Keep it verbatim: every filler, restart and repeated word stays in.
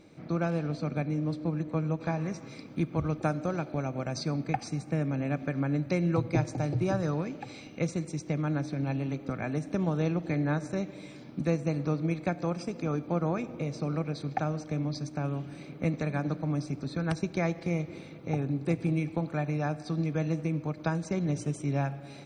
de los organismos públicos locales y por lo tanto la colaboración que existe de manera permanente en lo que hasta el día de hoy es el Sistema Nacional Electoral. Este modelo que nace desde el dos mil catorce y que hoy por hoy eh, son los resultados que hemos estado entregando como institución. Así que hay que eh, definir con claridad sus niveles de importancia y necesidad